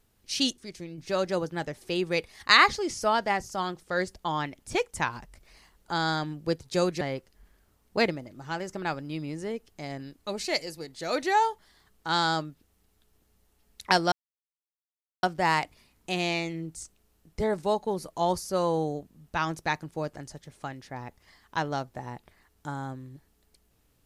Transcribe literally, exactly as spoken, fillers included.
Cheat featuring JoJo was another favorite. I actually saw that song first on TikTok um, with JoJo. Like, wait a minute, Mahalia's coming out with new music, and oh shit, it's with JoJo. Um, I love, love that, and their vocals also bounce back and forth on such a fun track. I love that. Um,